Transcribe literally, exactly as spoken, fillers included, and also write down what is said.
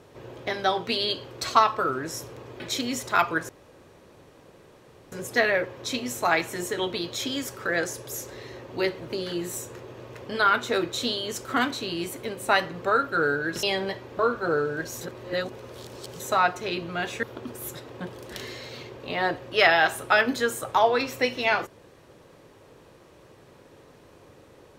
and they'll be toppers, cheese toppers. Instead of cheese slices, it'll be cheese crisps with these nacho cheese crunchies inside the burgers. In burgers, sauteed mushrooms. And yes, I'm just always thinking out